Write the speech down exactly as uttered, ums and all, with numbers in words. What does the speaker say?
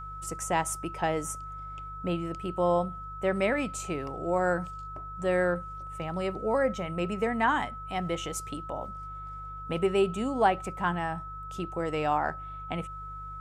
success because maybe the people they're married to or their family of origin, maybe they're not ambitious people. Maybe they do like to kind of keep where they are. And if